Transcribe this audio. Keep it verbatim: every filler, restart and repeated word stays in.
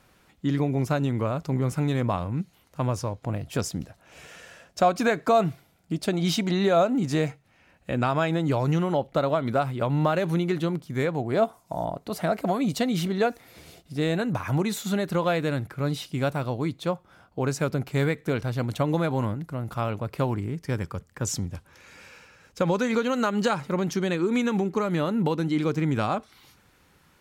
일공공사님과 동병상련의 마음 담아서 보내주셨습니다. 자, 어찌됐건 이천이십일 년 이제 남아있는 연휴는 없다라고 합니다. 연말의 분위기를 좀 기대해 보고요. 어, 또 생각해보면 이천이십일 년 이제는 마무리 수순에 들어가야 되는 그런 시기가 다가오고 있죠. 올해 세웠던 계획들 다시 한번 점검해보는 그런 가을과 겨울이 돼야 될 것 같습니다. 자, 뭐든 읽어주는 남자, 여러분 주변에 의미 있는 문구라면 뭐든지 읽어드립니다.